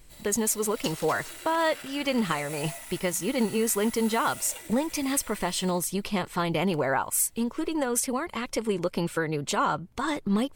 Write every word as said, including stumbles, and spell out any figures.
business was looking for. But you didn't hire me because you didn't use LinkedIn Jobs. LinkedIn has professionals you can't find anywhere else, including those who aren't actively looking for a new job, but might